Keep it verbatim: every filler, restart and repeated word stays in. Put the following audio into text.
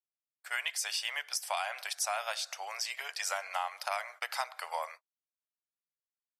König Sechemib ist vor allem durch zahlreiche Thronsiegel, die seinen Namen tragen, bekannt geworden.